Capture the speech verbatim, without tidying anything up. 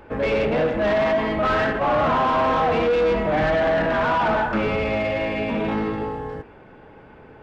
Be his name, mine for all eternity.